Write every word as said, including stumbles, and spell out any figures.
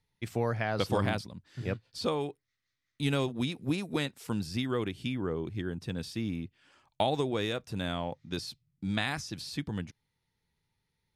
Before Haslam. Before Haslam. Yep. So, you know, we, we went from zero to hero here in Tennessee all the way up to now this massive supermajority